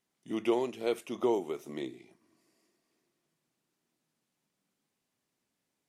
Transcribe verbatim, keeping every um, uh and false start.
You don't have to go with me.